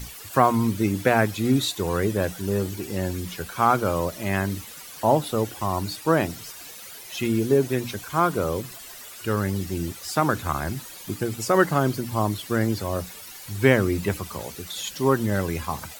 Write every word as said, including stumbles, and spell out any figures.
from the bad Jew story that lived in Chicago and also Palm Springs. She lived in Chicago during the summertime because the summertimes in Palm Springs are very difficult, extraordinarily hot.